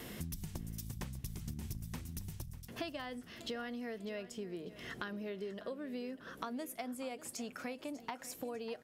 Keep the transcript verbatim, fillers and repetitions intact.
Hey guys, Joanne here with Newegg T V. I'm here to do an overview on this N Z X T Kraken X forty